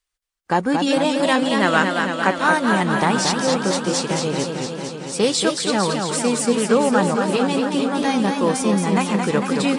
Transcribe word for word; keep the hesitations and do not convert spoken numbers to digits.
ガブリエレ・フラミーナはカパーニャの大司教として知られる。聖職者を育成するローマのクレメンティーノ大学をせんななひゃくろくじゅう